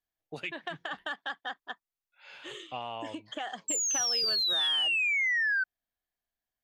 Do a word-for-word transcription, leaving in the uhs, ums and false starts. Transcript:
Like, um, Ke- Kelly was rad.